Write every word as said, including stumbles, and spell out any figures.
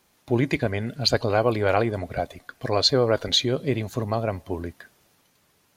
Políticament es declarava liberal i democràtic, però la seva pretensió era informar el gran públic.